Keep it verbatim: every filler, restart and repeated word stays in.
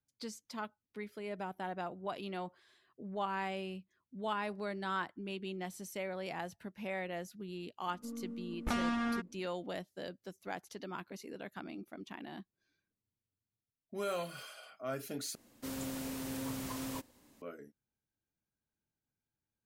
just talk briefly about that, about what, you know, why why we're not maybe necessarily as prepared as we ought to be to, to deal with the, the threats to democracy that are coming from China? Well, I think so.